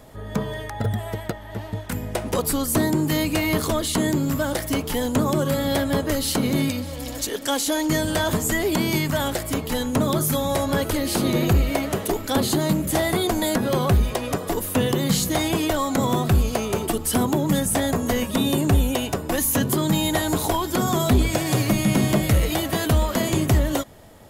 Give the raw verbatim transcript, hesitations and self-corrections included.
با تو زندگی خوشن وقتی کنارمه بشی، چه قشنگ لحظه ای وقتی که نازم کشی. تو قشنگ ترین نگاهی، تو فرشته ای یا ماهی، تو تموم زندگیمی مثل تو نینم خدایی. ای دلو ای دلو